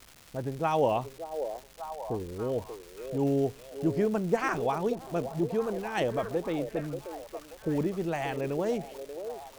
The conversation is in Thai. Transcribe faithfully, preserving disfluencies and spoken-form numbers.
มาถึงเราเหรอโอ้โหยูยูคิดว่ามันยากเหรอวะเฮ้ยแบบยูคิดว่ามันง่ายเหรอแบบได้ไปเป็นครูที่ฟินแลนด์เลยนะเว้ย